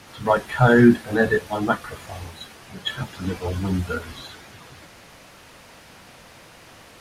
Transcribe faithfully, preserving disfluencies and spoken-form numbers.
to write code and edit my macro files, which have to live on Windows.